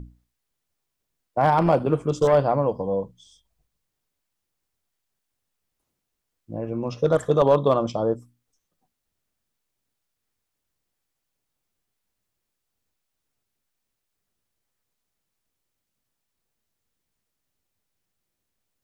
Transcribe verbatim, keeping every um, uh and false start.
لا يا عم، اديله فلوس وهو يتعامل وخلاص. يعني المشكلة في كده برضه، انا مش عارف.